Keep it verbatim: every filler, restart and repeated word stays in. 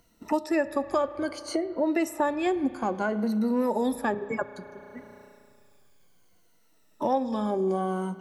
Potaya topu atmak için on beş saniyen mi kaldı? Ay, biz bunu on saniyede yaptık. Allah Allah.